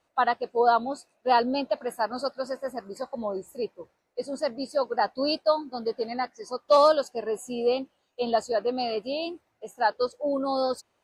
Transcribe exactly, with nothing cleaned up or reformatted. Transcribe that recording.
para que podamos realmente prestar nosotros este servicio como distrito. Es un servicio gratuito donde tienen acceso todos los que residen en la ciudad de Medellín, estratos uno, dos